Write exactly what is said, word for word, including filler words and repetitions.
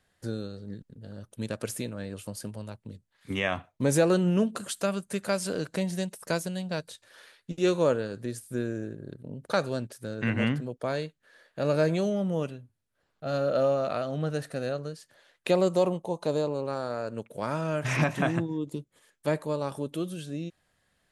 de, a comida aparecia, não é? Eles vão sempre onde há comida. Yeah. Mas ela nunca gostava de ter casa, cães dentro de casa nem gatos. E agora, desde um bocado antes da, da morte do Uhum. meu pai, ela ganhou um amor a, a- a uma das cadelas, que ela dorme com a cadela lá no quarto e tudo, vai com ela à rua todos os dias.